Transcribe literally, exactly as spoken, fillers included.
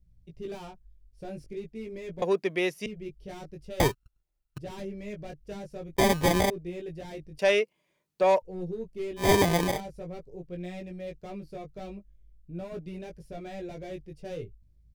मिथिला संस्कृतिमे बहुत बेसी विख्यात छै, जाहिमे बच्चा सभकेँ जनेऊ देल जाइत छै तऽ ओहूके लेल हमरा सभक उपनयनमे कम सँ कम नओ दिनक समय लगैत छै।